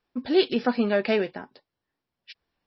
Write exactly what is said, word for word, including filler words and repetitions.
Completely fucking okay with that.